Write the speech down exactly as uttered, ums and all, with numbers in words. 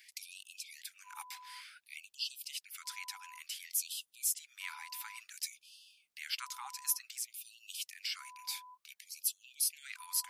Die hielten ab. Eine Beschäftigtenvertreterin enthielt sich, was die Mehrheit verhinderte. Der Stadtrat ist in diesem Fall nicht entscheidend. Die Position muss neu ausgeschrieben werden.